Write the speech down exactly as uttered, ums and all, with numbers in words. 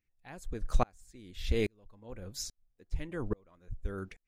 As with Class C Shay locomotives, the tender rode on the third